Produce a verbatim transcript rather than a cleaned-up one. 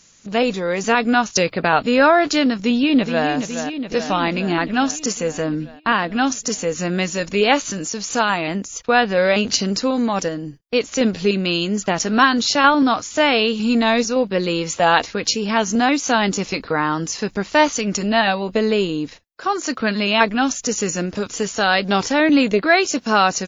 Vader is agnostic about the origin of the universe, the universe. Defining agnosticism. Agnosticism is of the essence of science, whether ancient or modern. It simply means that a man shall not say he knows or believes that which he has no scientific grounds for professing to know or believe. Consequently, agnosticism puts aside not only the greater part of